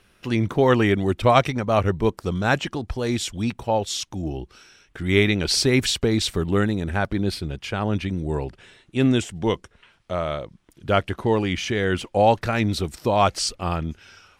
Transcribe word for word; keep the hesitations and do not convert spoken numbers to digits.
Kathleen Corley, and we're talking about her book, The Magical Place We Call School, Creating a Safe Space for Learning and Happiness in a Challenging World. In this book, uh, Doctor Corley shares all kinds of thoughts on